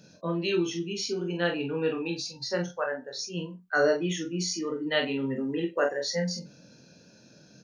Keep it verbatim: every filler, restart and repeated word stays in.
on diu judici ordinari número mil cinc-cents quaranta-cinc, ha de dir judici ordinari número mil quatre-cents cinquanta.